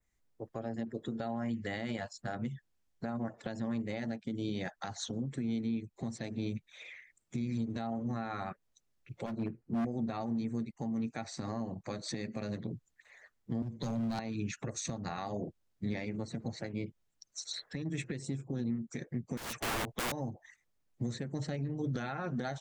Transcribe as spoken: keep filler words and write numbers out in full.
Ou, por exemplo, tu dá uma ideia, sabe? Dá uma, trazer uma ideia daquele assunto e ele consegue te dar uma. Pode moldar o nível de comunicação, pode ser, por exemplo, num tom mais profissional, e aí você consegue, sendo específico em, em coisas como o tom, você consegue mudar